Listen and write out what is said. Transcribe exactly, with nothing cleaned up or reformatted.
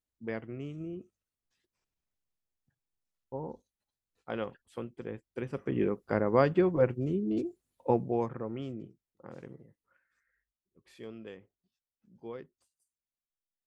Bernini o... Ah, no, son tres, tres apellidos. Caravaggio, Bernini o Borromini. Madre mía. Opción D. Goethe,